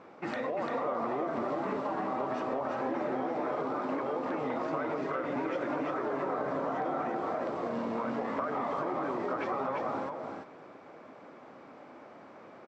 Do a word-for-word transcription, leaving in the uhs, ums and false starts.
Esporte da Globo, Globo Esporte, que ontem saiu uma entrevista aqui sobre uma reportagem sobre o Castelão.